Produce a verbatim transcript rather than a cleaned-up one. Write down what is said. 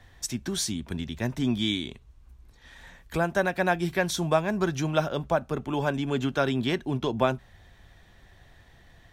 institusi pendidikan tinggi. Kelantan akan agihkan sumbangan berjumlah empat perpuluhan lima juta ringgit untuk bantuan